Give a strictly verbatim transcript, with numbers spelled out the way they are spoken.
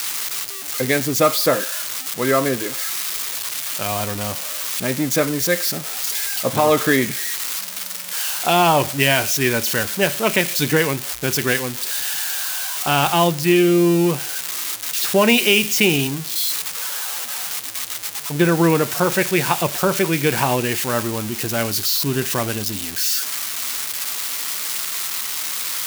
against this upstart. What do you want me to do? Oh, I don't know. nineteen seventy-six? Huh? Apollo Creed. Oh, yeah. See, that's fair. Yeah, okay. It's a great one. That's a great one. Uh, I'll do twenty eighteen. I'm going to ruin a perfectly ho- a perfectly good holiday for everyone because I was excluded from it as a youth.